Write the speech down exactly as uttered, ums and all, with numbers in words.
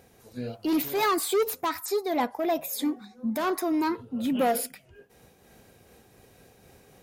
Il fait ensuite partie de la collection d'Antonin Dubosc.